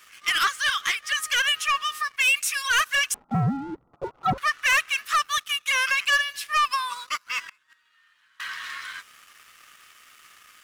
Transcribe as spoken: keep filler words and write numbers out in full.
And also, I just got in trouble for being too lavish. We're back in public again. I got in trouble.